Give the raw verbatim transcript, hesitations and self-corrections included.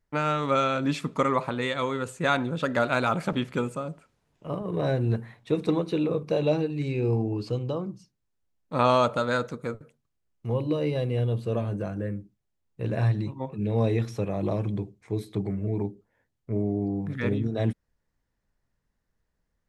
انا ماليش في الكرة المحلية قوي، بس يعني بشجع الاهلي على خفيف كده ساعات. اه، ما ال- شفت الماتش اللي هو بتاع الاهلي وصن داونز. اه تابعته كده. والله يعني انا بصراحة زعلان الاهلي اه ان هو يخسر على ارضه في وسط جمهوره وب غريب. ثمانين الف.